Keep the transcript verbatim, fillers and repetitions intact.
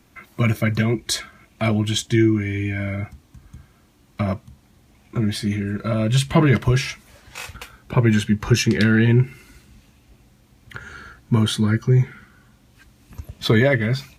But if I don't, I will just do a, uh, uh, let me see here, uh, just probably a push. Probably just be pushing air in, most likely. So yeah, guys,